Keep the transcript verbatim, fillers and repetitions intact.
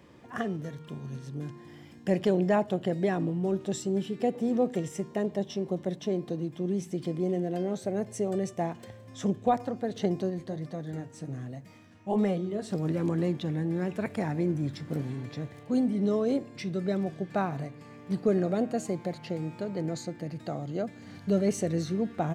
Undertourism, perché è un dato che abbiamo molto significativo, che il settantacinque per cento dei turisti che viene nella nostra nazione sta sul quattro per cento del territorio nazionale, o meglio, se vogliamo leggerlo in un'altra chiave, in dieci province. Quindi noi ci dobbiamo occupare di quel novantasei per cento del nostro territorio, dove essere sviluppato